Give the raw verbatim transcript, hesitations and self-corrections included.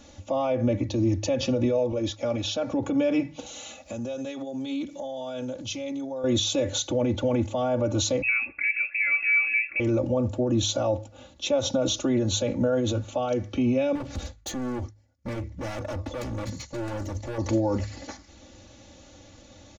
five, make it to the attention of the Auglaize County Central Committee, and then they will meet on January sixth, twenty twenty-five at the Saint at one forty South Chestnut Street in Saint Mary's at five p.m. to make that appointment for the fourth ward.